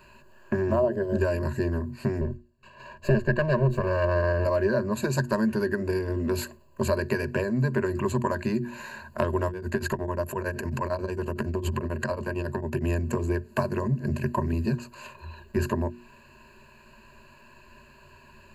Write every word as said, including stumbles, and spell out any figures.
Mm, Nada que ver. Ya imagino. Mm. Sí, es que cambia mucho la, la variedad. No sé exactamente de, qué- de, de- o sea, de qué depende, pero incluso por aquí, alguna vez que es como era fuera de temporada y de repente un supermercado tenía como pimientos de padrón, entre comillas, y es como,